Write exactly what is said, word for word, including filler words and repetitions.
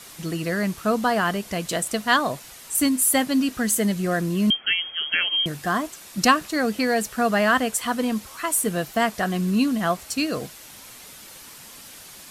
leader in probiotic digestive health. Since seventy percent of your immune your gut, Doctor Ohhira's probiotics have an impressive effect on immune health too.